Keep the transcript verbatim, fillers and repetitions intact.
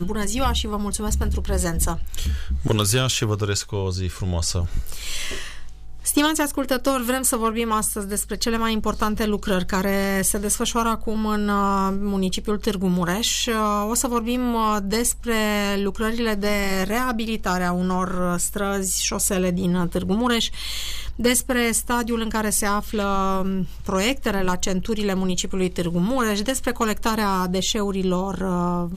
Bună ziua și vă mulțumesc pentru prezență. Bună ziua și vă doresc o zi frumoasă. Stimați ascultători, vrem să vorbim astăzi despre cele mai importante lucrări care se desfășoară acum în municipiul Târgu Mureș. O să vorbim despre lucrările de reabilitare a unor străzi, șosele din Târgu Mureș, despre stadiul în care se află proiectele la centurile municipiului Târgu Mureș, despre colectarea deșeurilor